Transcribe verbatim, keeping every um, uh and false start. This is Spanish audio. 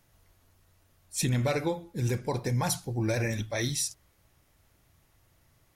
Sin embargo, el deporte más popular en el país